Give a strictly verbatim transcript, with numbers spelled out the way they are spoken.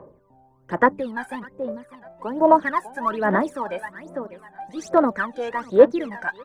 語っていません。今後も話すつもりはないそうです。自死との関係が冷え切る中、